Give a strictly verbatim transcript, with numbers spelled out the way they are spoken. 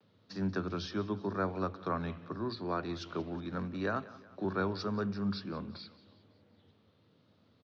Desintegració de correu electrònic per a usuaris que vulguin enviar correus amb adjuncions.